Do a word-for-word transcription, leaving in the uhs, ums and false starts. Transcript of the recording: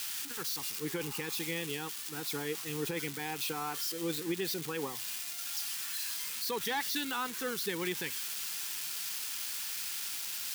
or something. We couldn't catch again. Yep, that's right. And we're taking bad shots. It was we just didn't play well. So Jackson on Thursday. What do you think?